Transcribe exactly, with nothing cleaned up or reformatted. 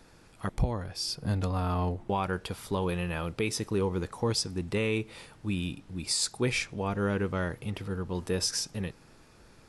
are porous and allow water to flow in and out. Basically, over the course of the day, we we squish water out of our intervertebral discs, and it